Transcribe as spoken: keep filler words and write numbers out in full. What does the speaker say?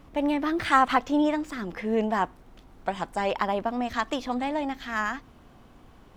เป็นไงบ้างคะพักที่นี่ตั้งสามคืนแบบประทับใจอะไรบ้างไหมคะติชมได้เลยนะคะ